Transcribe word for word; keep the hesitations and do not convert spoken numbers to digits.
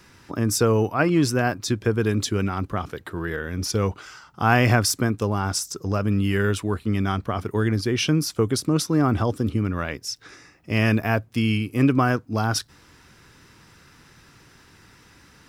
And so I use that to pivot into a nonprofit career. And so I have spent the last eleven years working in nonprofit organizations focused mostly on health and human rights. And at the end of my last